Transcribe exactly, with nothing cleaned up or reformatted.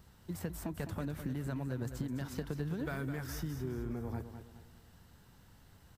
mille sept cent quatre-vingt-neuf, les amants de la Bastille. Merci à toi d'être venu. Bah, merci de m'avoir